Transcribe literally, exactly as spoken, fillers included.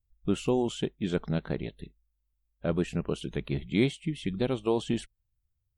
высовывался из окна кареты. Обычно после таких действий всегда раздавался испуг.